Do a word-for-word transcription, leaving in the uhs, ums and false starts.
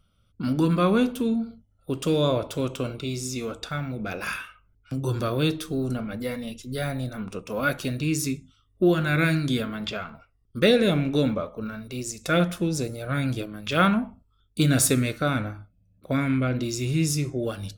Mgomba wetu hutoa watoto ndizi watamu balaa. Mgomba wetu una majani ya kijani na mtoto wake ndizi huwa na rangi ya manjano. Mbele ya mgomba kuna ndizi tatu zenye rangi ya manjano. Inasemekana kwamba ndizi hizi huwa ni